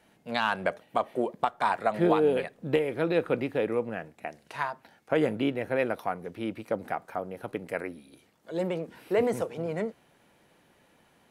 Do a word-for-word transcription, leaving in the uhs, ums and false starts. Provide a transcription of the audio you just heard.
งานแบบประกวดประกาศรางวัลเนี่ยเดย์เขาเลือกคนที่เคยร่วมงานกันครับเพราะอย่างดีเนี่ยเขาเล่นละครกับพี่พี่กำกับเขาเนี่ยเขาเป็นกะหรี่เล่นเป็นเล่นเป็นโสเภณีนั้น